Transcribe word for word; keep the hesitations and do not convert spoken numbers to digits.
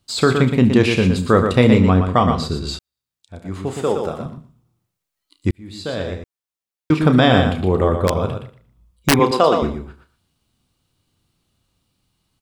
certain conditions for obtaining my promises. Have you fulfilled them? If you say, "You command, Lord our God," he will tell you,